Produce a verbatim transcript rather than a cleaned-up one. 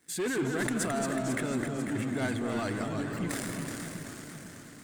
Sid is reconciled because you guys were like,